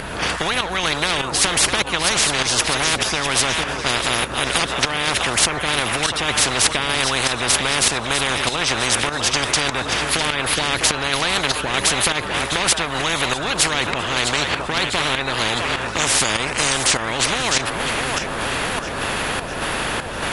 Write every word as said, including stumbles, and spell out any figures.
We don't really know. Some speculation is, is perhaps there was a, a, a, an updraft or some kind of vortex in the sky, and we had this massive mid-air collision. These birds do tend to fly in flocks, and they land in flocks. In fact, most of them live in the woods right behind me, right behind the home of Faye and Charles Loring.